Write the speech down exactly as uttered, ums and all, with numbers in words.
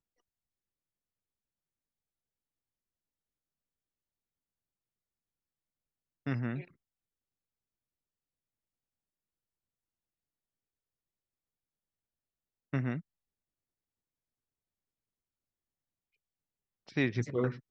Ujú. Ujú. Sí, sí, pues.